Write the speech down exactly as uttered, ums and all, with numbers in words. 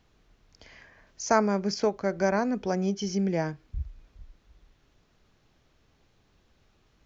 самая высокая гора на планете земля